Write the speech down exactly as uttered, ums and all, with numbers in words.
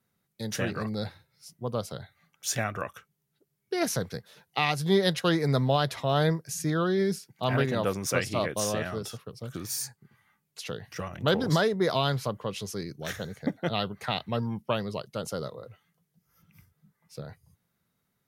entry Sandrock. in the what did I say? Soundrock. Yeah, same thing. Uh, it's a new entry in the My Time series. I'm reading off. Doesn't say he gets sound because it's true. Maybe calls. maybe I'm subconsciously like Anakin, and I can't. My brain was like, "Don't say that word." So,